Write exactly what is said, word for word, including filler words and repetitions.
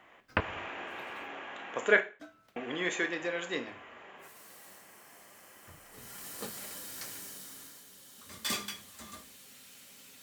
Поздравь, у нее сегодня день рождения.